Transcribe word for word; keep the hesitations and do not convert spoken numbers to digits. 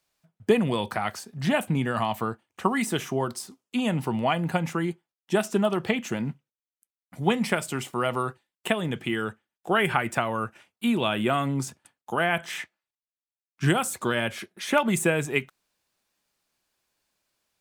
Ben Wilcox, Jeff Niederhofer, Teresa Schwartz, Ian from Wine Country, Just Another Patron, Winchester's Forever, Kelly Napier, Gray Hightower, Eli Youngs, Gratch, Just Gratch, Shelby Says It